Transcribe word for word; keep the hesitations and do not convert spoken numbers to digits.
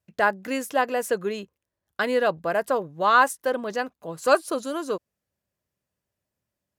पिठाक Greece लागल्या सगळी आनी रब्बराचो वास तर म्हज्यान कसोच सोंसूं नजो.